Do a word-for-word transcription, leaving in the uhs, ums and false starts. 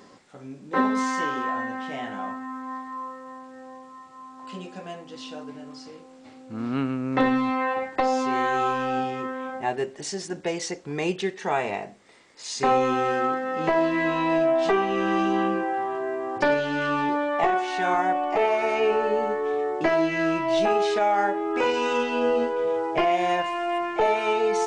from middle C on the piano. Can you come in and just show the middle C? Mm. C. Now that this is the basic major triad. C, E, G, D, F sharp, A, E, G sharp, B, F, A,